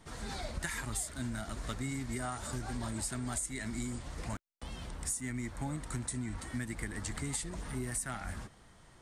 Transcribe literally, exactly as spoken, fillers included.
تحرص أن الطبيب يأخذ ما يسمى سي إم إي Point. سي إم إي Point Continued Medical Education هي ساعة